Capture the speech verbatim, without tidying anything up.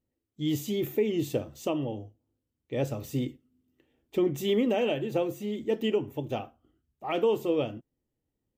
意思非常深奧嘅一首詩。從字面睇嚟，呢首詩一啲都唔複雜，大多數人